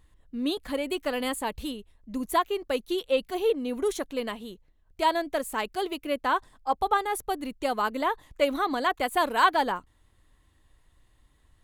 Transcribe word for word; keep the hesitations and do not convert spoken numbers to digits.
मी खरेदी करण्यासाठी दुचाकींपैकी एकही निवडू शकले नाही, त्यानंतर सायकल विक्रेता अपमानास्पदरीत्या वागला तेव्हा मला त्याचा राग आला.